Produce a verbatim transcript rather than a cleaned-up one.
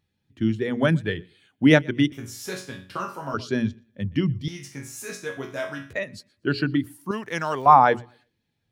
Tuesday and Wednesday. We have to be consistent, turn from our sins, and do deeds consistent with that repentance. There should be fruit in our lives